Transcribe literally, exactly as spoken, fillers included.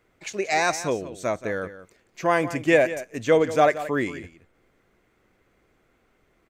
actually assholes out there trying to get Joe Exotic freed.